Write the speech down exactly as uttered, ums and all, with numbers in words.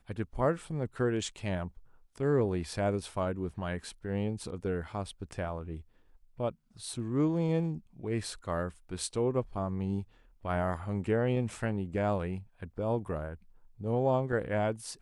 I departed from the Kurdish camp thoroughly satisfied with my experience of their hospitality, but the cerulean waist-scarf bestowed upon me by our Hungarian friend Igali at Belgrade no longer adds